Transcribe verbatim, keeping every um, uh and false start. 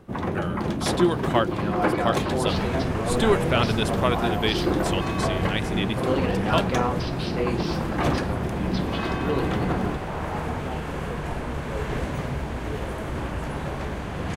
Stuart Carton, Carton himself. Stuart founded this product innovation consultancy in nineteen eighty-three to help